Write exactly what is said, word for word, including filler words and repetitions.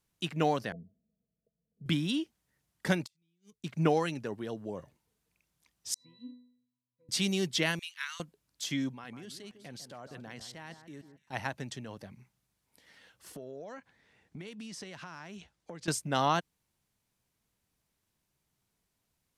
ignore them. B, continue ignoring the real world. C, continue jamming out to my music and start a nice chat if I happen to know them. Four, maybe say hi or just nod